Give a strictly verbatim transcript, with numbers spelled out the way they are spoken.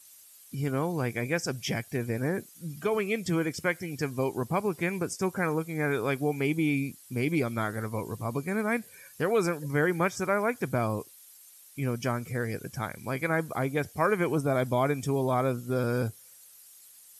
you know, like, I guess objective in it, going into it expecting to vote Republican, but still kind of looking at it like, well, maybe, maybe I'm not going to vote Republican. And I, there wasn't very much that I liked about, you know, John Kerry at the time. Like, and I, I guess part of it was that I bought into a lot of the,